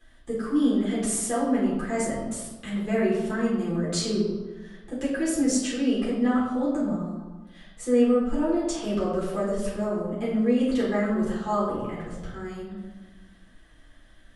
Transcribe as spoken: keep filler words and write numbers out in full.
The queen had so many presents, and very fine they were too, that the Christmas tree could not hold them all. So they were put on a table before the throne and wreathed around with holly and with pine.